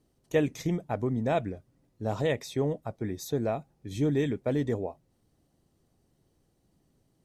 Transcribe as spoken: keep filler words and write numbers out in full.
Quel crime abominable! La réaction appelait cela violer le palais des rois.